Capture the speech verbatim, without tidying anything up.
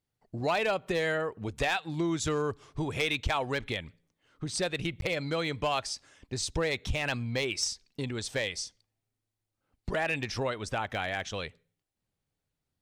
Right up there with that loser who hated Cal Ripken, who said that he'd pay a million bucks to spray a can of mace into his face. Brad in Detroit was that guy, actually.